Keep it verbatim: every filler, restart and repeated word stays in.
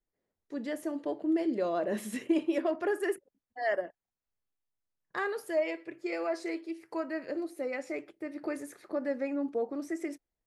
Podia ser um pouco melhor, assim, eu pra ser sincera. Ah, não sei, é porque eu achei que ficou, de... eu não sei, achei que teve coisas que ficou devendo um pouco. Não sei se eles